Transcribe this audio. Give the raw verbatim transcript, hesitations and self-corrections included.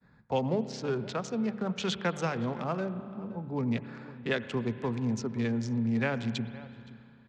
Pomóc? Y, czasem jak nam przeszkadzają, ale ogólnie jak człowiek powinien sobie z nimi radzić.